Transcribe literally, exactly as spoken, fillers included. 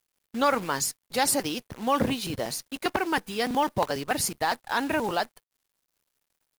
Normes, ja s'ha dit, molt rígides i que permetien molt poca diversitat han regulat